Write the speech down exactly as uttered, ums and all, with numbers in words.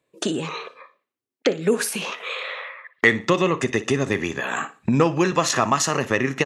¿Quién? De Lucy. En todo lo que te queda de vida, no vuelvas jamás a referirte